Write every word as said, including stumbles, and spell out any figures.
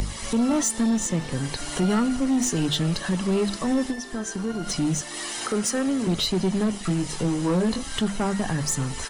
In less than a second, the young police agent had waived all these possibilities, concerning which he did not breathe a word to Father Absinthe.